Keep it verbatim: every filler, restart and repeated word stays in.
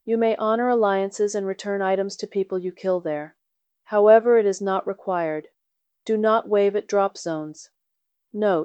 You may honor alliances and return items to people you kill there. However, it is not required. Do not wave at drop zones. Note: